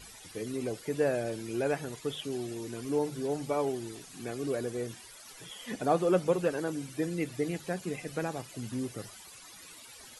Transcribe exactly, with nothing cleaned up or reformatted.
فاهمني؟ لو كده لا احنا نخش ونعمله واحد في واحد بقى ونعمله قلبان. انا عاوز اقول لك برضه يعني انا من ضمن الدنيا بتاعتي بحب العب على الكمبيوتر.